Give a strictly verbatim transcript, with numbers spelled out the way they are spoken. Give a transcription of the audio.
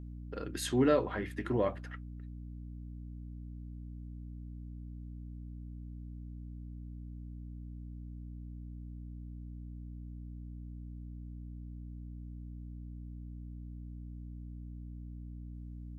بسهولة وهيفتكروه أكتر.